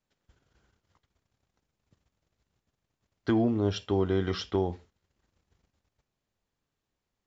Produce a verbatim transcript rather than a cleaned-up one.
ты умная что ли или что